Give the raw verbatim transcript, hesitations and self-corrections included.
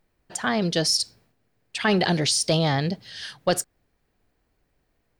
time just trying to understand what's